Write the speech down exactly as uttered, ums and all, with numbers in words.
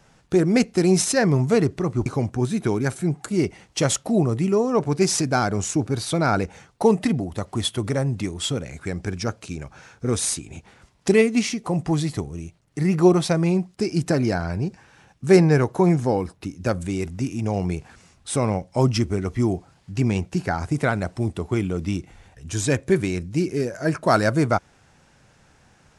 per mettere insieme un vero e proprio compositori affinché ciascuno di loro potesse dare un suo personale contributo a questo grandioso requiem per Gioacchino Rossini. tredici compositori rigorosamente italiani vennero coinvolti da Verdi. I nomi sono oggi per lo più dimenticati, tranne appunto quello di Giuseppe Verdi, eh, al quale aveva